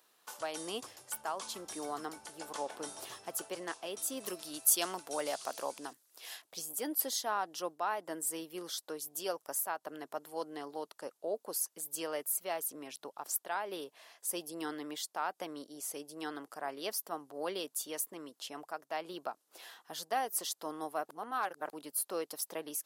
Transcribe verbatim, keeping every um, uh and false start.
войны стал чемпионом Европы. А теперь на эти и другие темы более подробно. Президент США Джо Байден заявил, что сделка с атомной подводной лодкой «Окус» сделает связи между Австралией, Соединенными Штатами и Соединенным Королевством более тесными, чем когда-либо. Ожидается, что новая Маргарет будет стоить австралийским